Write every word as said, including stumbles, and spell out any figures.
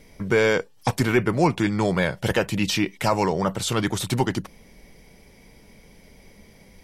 beh, attirerebbe molto il nome, perché ti dici, cavolo, una persona di questo tipo che ti